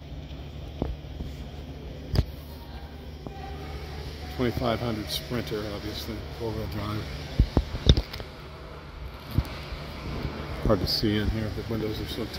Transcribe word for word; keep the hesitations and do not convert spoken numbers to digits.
twenty-five hundred Sprinter, obviously, four-wheel drive. Hard to see in here, the windows are so tight.